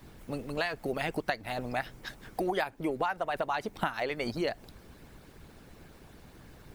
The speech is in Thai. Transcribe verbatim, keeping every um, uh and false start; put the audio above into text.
มึงมึงแลกกูไม่ให้กูแต่งแทนมึงไหมกูอยากอยู่บ้านสบายๆชิบหายเลยเนี่ยเฮีย